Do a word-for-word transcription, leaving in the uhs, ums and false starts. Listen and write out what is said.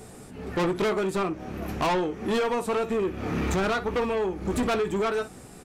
पवित्र करिछन। आउ ई अवसर थी छेरा कुटुंब कुचिपाली जुगार